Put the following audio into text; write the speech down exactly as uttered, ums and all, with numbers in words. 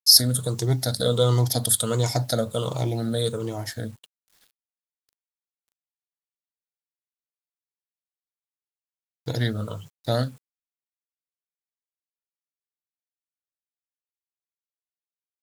سيمة وكالتبت هتلاقيهم دايما ممكن تحطه في تمانية حتى لو كانوا أقل من مية تمانية وعشرين. تقريبا اه تمام.